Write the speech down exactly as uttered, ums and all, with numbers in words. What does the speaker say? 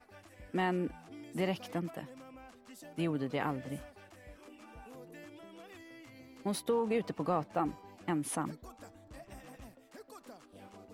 Men det räckte inte. Det gjorde det aldrig. Hon stod ute på gatan, ensam.